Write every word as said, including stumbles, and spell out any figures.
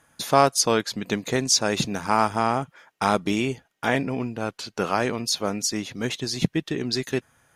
des Fahrzeugs mit dem Kennzeichen H H A B hundertdreiundzwanzig möchte sich bitte im Sekretariat